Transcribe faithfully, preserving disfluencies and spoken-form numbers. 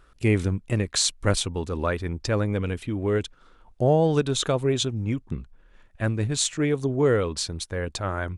gave them inexpressible delight in telling them in a few words all the discoveries of Newton and the history of the world since their time.